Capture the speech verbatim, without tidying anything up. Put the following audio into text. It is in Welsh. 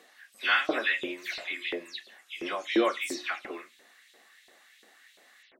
Na fydden ni'n gallu mynd i nofio dydd Sadwrn.